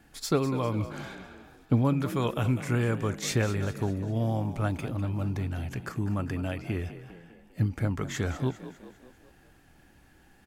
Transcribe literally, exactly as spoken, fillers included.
so long. The wonderful Andrea Bocelli, like a warm blanket on a Monday night, a cool Monday night here in Pembrokeshire. Hope